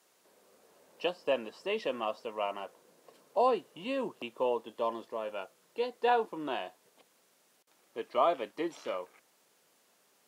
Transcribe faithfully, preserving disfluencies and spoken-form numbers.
Just then the station master ran up. "Oi, you!" he called to Donna's driver. "Get down from there." The driver did so.